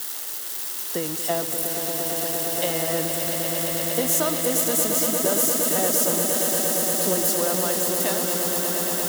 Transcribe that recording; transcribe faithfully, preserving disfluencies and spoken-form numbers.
thing ever. And in some instances, he does have some points where I'm like, okay.